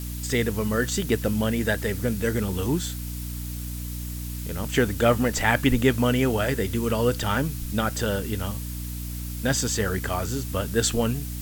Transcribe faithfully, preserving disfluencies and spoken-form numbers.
state of emergency, get the money that they've gonna, they're going to lose. You know, I'm sure the government's happy to give money away. They do it all the time, not to, you know, necessary causes, but this one